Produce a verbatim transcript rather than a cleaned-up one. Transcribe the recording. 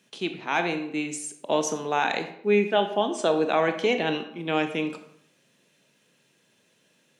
keep having this awesome life with Alfonso, with our kid. And, you know, I think